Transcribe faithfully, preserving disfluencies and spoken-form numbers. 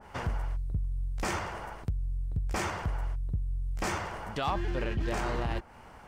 Добре,